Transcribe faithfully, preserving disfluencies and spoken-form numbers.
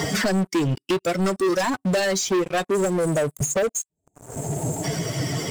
infantil i per no plorar va eixir ràpidament del passeig